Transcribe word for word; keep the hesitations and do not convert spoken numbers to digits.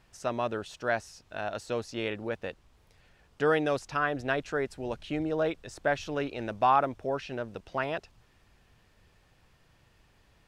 some other stress uh, associated with it. During those times, nitrates will accumulate, especially in the bottom portion of the plant.